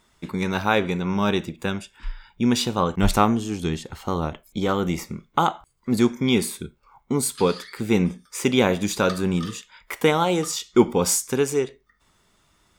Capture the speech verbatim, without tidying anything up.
com grande raiva, grande memória, tipo, estamos... E uma chavala, nós estávamos os dois a falar, e ela disse-me, ah, mas eu conheço um spot que vende cereais dos Estados Unidos que tem lá esses, eu posso trazer.